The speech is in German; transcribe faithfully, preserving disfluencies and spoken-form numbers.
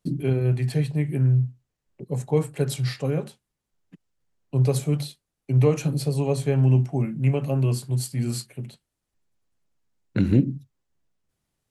äh, die Technik in, auf Golfplätzen steuert. Und das wird, in Deutschland ist das sowas wie ein Monopol. Niemand anderes nutzt dieses Skript. Mhm.